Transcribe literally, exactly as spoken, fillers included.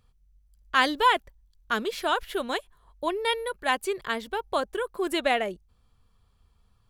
আলবাৎ! আমি সবসময় অন্যান্য প্রাচীন আসবাবপত্র খুঁজে বেড়াই।